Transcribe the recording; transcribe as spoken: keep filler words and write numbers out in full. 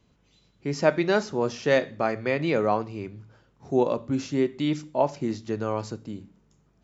his happiness was shared by many around him who were appreciative of his generosity